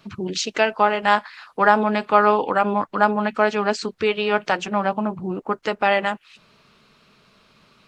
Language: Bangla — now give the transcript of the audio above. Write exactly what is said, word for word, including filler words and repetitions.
ভুল স্বীকার করে না। ওরা মনে করো ওরা ওরা মনে করে যে ওরা সুপেরিয়র, তার জন্য ওরা কোনো ভুল করতে পারে না।